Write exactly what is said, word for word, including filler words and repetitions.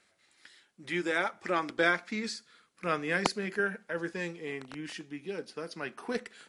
Do that, put on the back piece, put on the ice maker, everything, and you should be good. So that's my quick